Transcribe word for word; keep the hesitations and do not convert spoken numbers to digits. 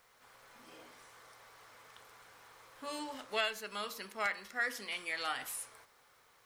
Yes. Who was the most important person in your life?